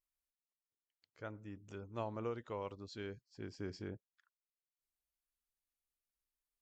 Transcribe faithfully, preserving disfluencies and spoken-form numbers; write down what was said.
Candide. No, me lo ricordo, sì, sì, sì, sì.